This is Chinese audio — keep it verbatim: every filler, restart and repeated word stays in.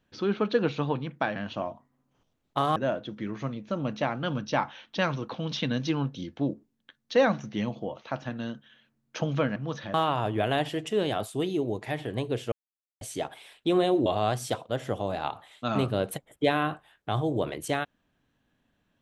所以说这个时候你百燃烧啊，的，就比如说你这么架那么架，这样子空气能进入底部，这样子点火它才能充分燃木材。啊，原来是这样，所以我开始那个时候想，因为我小的时候呀，那嗯个在家，然后我们家